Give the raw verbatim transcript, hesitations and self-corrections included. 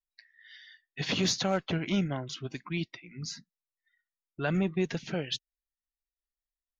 If you start your emails with greetings, let me be the first.